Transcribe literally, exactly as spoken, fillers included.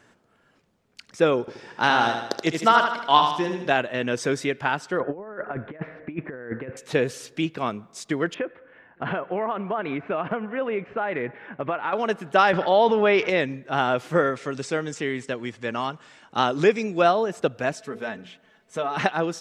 So uh, it's not often that an associate pastor or a guest speaker gets to speak on stewardship uh, or on money, so I'm really excited. But I wanted to dive all the way in uh, for, for the sermon series that we've been on. Uh, Living well is the best revenge. So I, I was